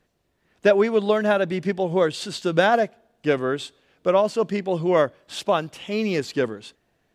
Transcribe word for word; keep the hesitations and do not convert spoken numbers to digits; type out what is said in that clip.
That we would learn how to be people who are systematic givers, but also people who are spontaneous givers.